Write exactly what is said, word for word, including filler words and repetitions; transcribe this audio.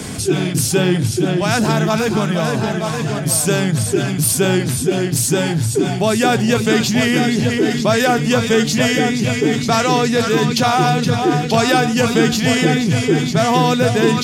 باید حرقه کنی باید یه فکری باید یه فکری برای دل کرد باید یه فکری به حال دل